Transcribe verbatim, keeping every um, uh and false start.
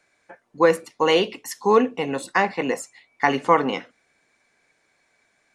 Westlake School en Los Ángeles, California.